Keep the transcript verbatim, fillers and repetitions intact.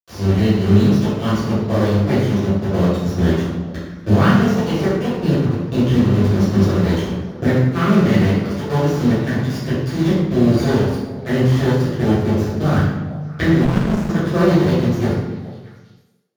So then the means of transport for infections of the consideration. One is effective entry business consolidation, where common mandate is to oversee and capture strategic resource and ensure security of supply. And one is the controlling agency of